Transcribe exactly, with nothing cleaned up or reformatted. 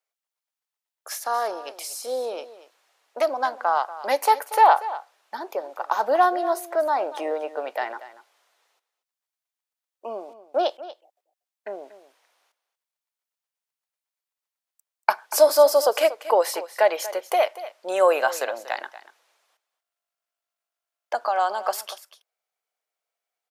臭いし、でもなんかめちゃくちゃなんていうのか脂身の少ない牛肉みたいな、うん、に、うん、あ、そうそうそうそう、結構しっかりしてて匂いがするみたいな。だからなんか好き